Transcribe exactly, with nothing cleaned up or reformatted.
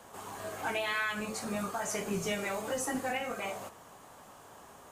અને આ મીઠું મેમ પાસેથી જે મેં ઓપરેશન કરાવ્યું ને